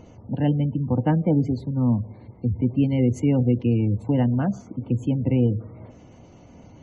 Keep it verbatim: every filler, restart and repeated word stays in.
realmente importante. A veces uno este, tiene deseos de que fueran más y que siempre